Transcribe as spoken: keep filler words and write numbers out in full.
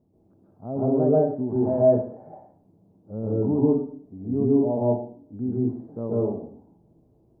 I would like to have a good use of this soul.